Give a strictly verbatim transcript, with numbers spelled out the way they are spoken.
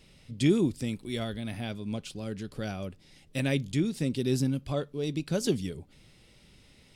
do think we are going to have a much larger crowd. And I do think it is in a part way because of you.